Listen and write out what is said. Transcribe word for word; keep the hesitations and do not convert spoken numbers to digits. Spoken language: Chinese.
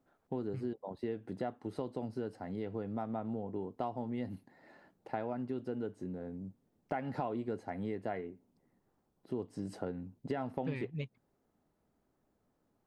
或者是某些比较不受重视的产业会慢慢没落，到后面台湾就真的只能单靠一个产业在做支撑，这样风险